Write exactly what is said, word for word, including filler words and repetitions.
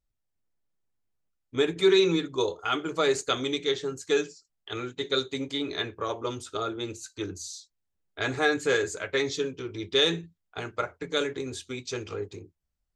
Mercury in Virgo amplifies communication skills, analytical thinking, and problem-solving skills. Enhances attention to detail and practicality in speech and writing.